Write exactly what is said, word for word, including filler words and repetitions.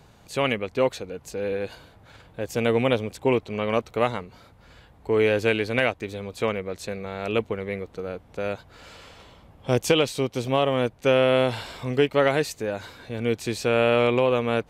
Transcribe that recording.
Seoni pealt jooksed, et see, et see nagu mõnes mõttes kulutab nagu natuke vähem kui sellise negatiivse emotsiooni pealt sinna lõpuni pingutada. Et, et selles suhtes ma arvan, et on kõik väga hästi ja, ja nüüd siis loodame, et